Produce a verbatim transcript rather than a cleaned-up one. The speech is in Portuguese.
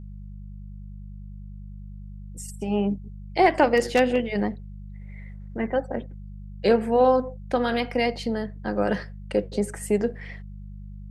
Sim. É, talvez te ajude, né? Mas tá certo. Eu vou tomar minha creatina agora, que eu tinha esquecido.